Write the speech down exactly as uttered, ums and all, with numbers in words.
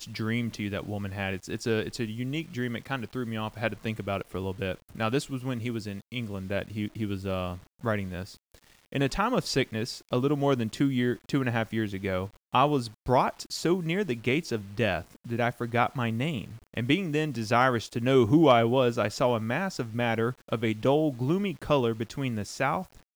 dream to you that woman had. It's it's a it's a unique dream. It kind of threw me off. I had to think about it for a little bit. Now, this was when he was in England that he he was uh, writing this. In a time of sickness, a little more than two year two and a half years ago, I was brought so near the gates of death that I forgot my name. And being then desirous to know who I was, I saw a mass of matter of a dull, gloomy color between the south